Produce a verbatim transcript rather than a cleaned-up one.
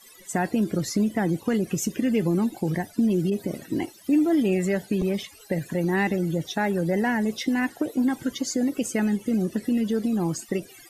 piazzate in prossimità di quelle che si credevano ancora nevi eterne. In Vallese, a Fies, per frenare il ghiacciaio dell'Aletsch, nacque una processione che si è mantenuta fino ai giorni nostri,